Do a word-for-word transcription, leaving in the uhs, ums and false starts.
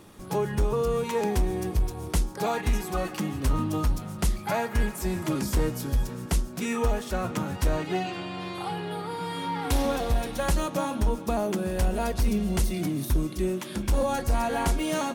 Oh, yeah. God is working no more. Everything goes settle. He wash out my jaye. Well, I don't know about Alaji Muti so day. Oh, what